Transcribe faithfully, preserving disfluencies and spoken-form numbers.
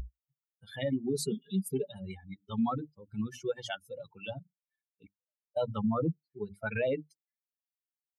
تخيل وصل الفرقه يعني اتدمرت، هو كان وشه وحش على الفرقه كلها، اتدمرت واتفرقت